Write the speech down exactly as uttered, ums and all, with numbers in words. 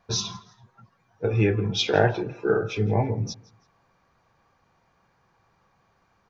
that he had been distracted for a few moments.